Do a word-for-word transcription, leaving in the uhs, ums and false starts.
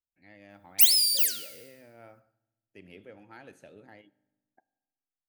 Nghe Hội An nó sẽ dễ, ơ, tìm hiểu về văn hóa lịch sử hay.